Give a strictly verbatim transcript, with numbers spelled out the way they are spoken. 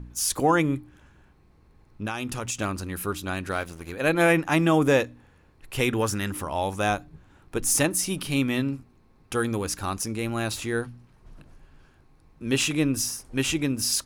scoring nine touchdowns on your first nine drives of the game. And I, I know that Cade wasn't in for all of that, but since he came in during the Wisconsin game last year, Michigan's Michigan's